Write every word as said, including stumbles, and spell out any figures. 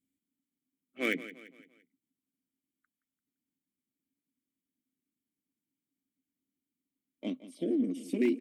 はい。あ、そうなんです。それ